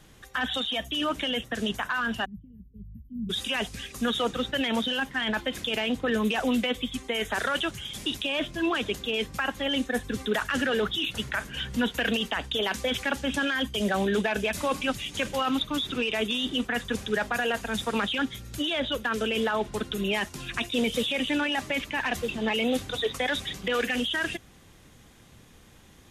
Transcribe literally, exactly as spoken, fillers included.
asociativo que les permita avanzar hacia la pesca industrial. Nosotros tenemos en la cadena pesquera en Colombia un déficit de desarrollo y que este muelle, que es parte de la infraestructura agrologística, nos permita que la pesca artesanal tenga un lugar de acopio, que podamos construir allí infraestructura para la transformación y eso dándole la oportunidad a quienes ejercen hoy la pesca artesanal en nuestros esteros de organizarse.